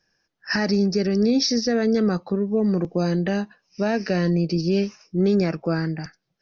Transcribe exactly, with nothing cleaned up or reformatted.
Hari ingero nyinshi z'abanyamakuru bo mu Rwanda baganiriye na Inyarwanda.